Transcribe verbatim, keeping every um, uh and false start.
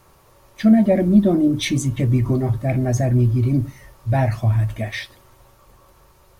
چون اگر میدانیم چیزی که بیگناه در نظر میگیریم برخواهد گشت.